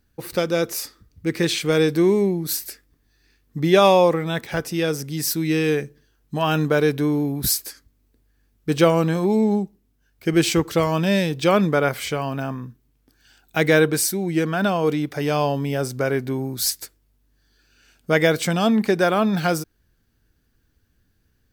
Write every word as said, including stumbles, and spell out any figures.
افتدت به کشور دوست، بیار نکهتی از گیسوی معنبر دوست. به جان او که به شکرانه جان برافشانم، اگر به سوی من آری پیامی از بر دوست. وگر چنان که در آن حضرت